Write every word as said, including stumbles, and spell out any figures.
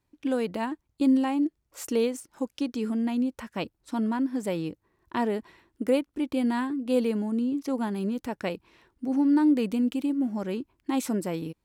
लयडा inline sledge हकी दिहुन्नायनि थाखाय सन्मान होजायो आरो ग्रेट ब्रिटेनआ गेलेमुनि जौगानायनि थाखाय बुहुमनां दैदेनगिरि महरै नायसनजायो।